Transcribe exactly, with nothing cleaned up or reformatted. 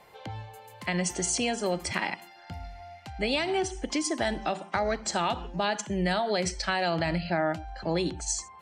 Anastasia's little tire. The youngest participant of our top, but no less titled than her colleagues.